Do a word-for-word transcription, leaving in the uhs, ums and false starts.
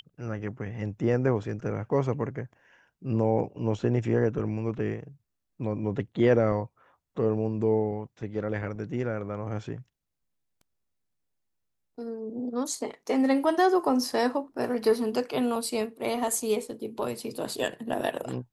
en la que pues entiendes o sientes las cosas, porque no, no significa que todo el mundo te, no, no te quiera o todo el mundo te quiera alejar de ti, la verdad no es así. Mm, No sé, tendré en cuenta tu consejo, pero yo siento que no siempre es así ese tipo de situaciones, la verdad.